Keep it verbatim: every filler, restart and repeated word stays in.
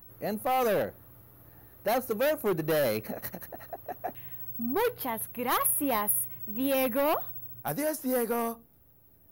and Father. That's the verb for the day. Muchas gracias, Diego. Adiós, Diego.